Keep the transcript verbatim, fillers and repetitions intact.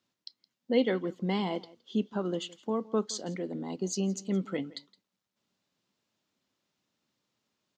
Later, with Mad, he published four books under the magazine's imprint.